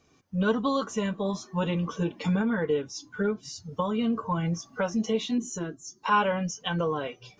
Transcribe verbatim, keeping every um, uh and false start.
Notable examples would include commemoratives, proofs, bullion coins, presentation sets, patterns, and the like.